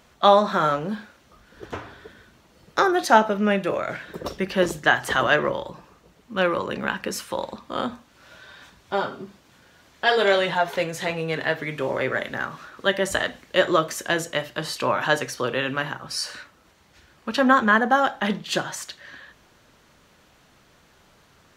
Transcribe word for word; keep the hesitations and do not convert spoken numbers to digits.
all hung on the top of my door because that's how I roll. My rolling rack is full. Huh? Um, I literally have things hanging in every doorway right now. Like I said, it looks as if a store has exploded in my house, which I'm not mad about. I just